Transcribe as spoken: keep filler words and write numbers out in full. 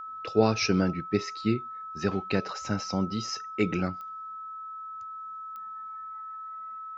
trois chemin du Pesquier, zéro quatre, cinq cent dix Aiglun